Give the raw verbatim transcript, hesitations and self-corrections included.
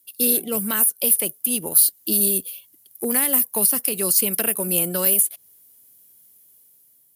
y los más efectivos. Y una de las cosas que yo siempre recomiendo es